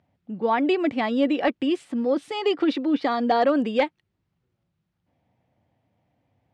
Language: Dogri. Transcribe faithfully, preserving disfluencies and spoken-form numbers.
गुआंढी मठेआइयें दी हट्टी समोसें दी खुशबू शानदार होंदी ऐ।